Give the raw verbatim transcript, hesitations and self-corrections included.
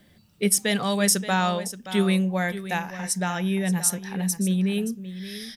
It's been always about doing work that has value and has, and has meaning.